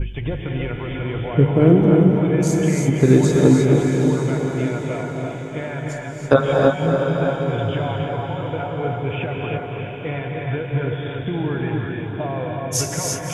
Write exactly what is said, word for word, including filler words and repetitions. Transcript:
To get to the University of Wyoming, it is interesante. That was Josh, that was the shepherd, and the, the stewarding of the coach.